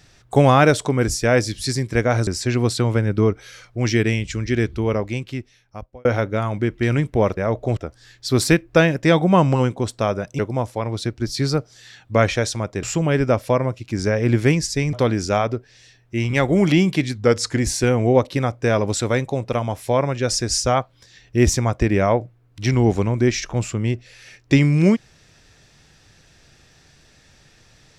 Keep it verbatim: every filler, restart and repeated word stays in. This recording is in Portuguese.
com áreas comerciais e precisa entregar, seja você um vendedor, um gerente, um diretor, alguém que apoia o R H, um B P, não importa, é algo conta. Se você tá, tem alguma mão encostada, de alguma forma você precisa baixar esse material. Suma ele da forma que quiser, ele vem sendo atualizado. E em algum link de, da descrição ou aqui na tela você vai encontrar uma forma de acessar esse material. De novo, não deixe de consumir. Tem muito